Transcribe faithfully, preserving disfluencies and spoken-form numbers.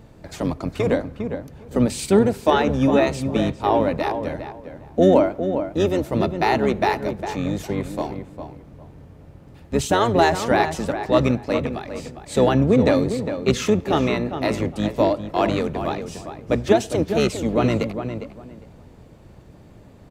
from a computer, from a certified U S B power adapter, or, or even from a battery backup that you use for your phone. The Sound Blast Strax is a plug-and-play device, so on Windows, it should come in as your default audio device. But just in case you run into